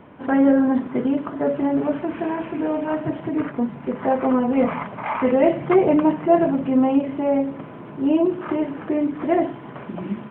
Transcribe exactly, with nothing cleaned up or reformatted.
Fallo de un asterisco, que al final igual funciona así, pero otro asterisco, que está como arriba. Pero este es más claro porque me dice int tres.